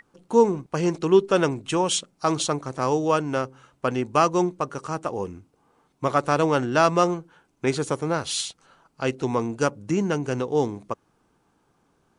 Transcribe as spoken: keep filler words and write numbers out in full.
Kung pahintulutan ng Diyos ang sangkatauhan na panibagong pagkakataon, makatarungan lamang na isa Satanas ay tumanggap din ng ganoong pag-